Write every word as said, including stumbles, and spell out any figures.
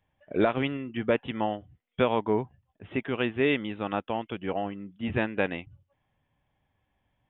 La ruine du bâtiment Perregaux, sécurisé, est mise en attente durant une dizaine d'années.